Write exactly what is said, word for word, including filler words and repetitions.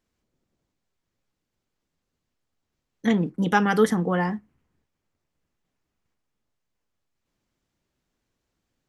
那你你爸妈都想过来？